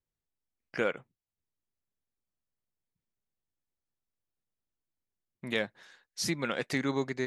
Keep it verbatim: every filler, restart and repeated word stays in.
Claro, ya. Sí, bueno, este grupo que te